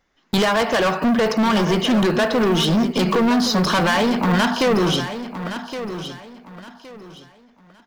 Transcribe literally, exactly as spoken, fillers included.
Il arrête alors complètement les études de pathologie et commence son travail en archéologie.